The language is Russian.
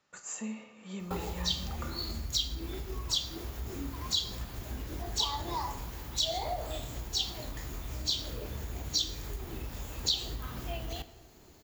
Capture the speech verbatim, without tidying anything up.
Лекции Емельяненко.